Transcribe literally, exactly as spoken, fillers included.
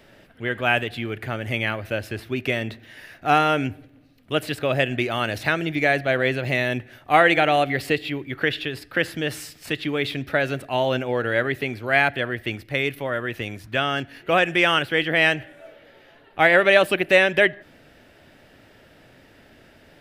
We are glad that you would come and hang out with us this weekend. Um, let's just go ahead and be honest. How many of you guys, by raise of hand, already got all of your, situ- your Christmas situation presents all in order? Everything's wrapped, everything's paid for, everything's done. Go ahead and be honest. Raise your hand. All right, everybody else, look at them. They're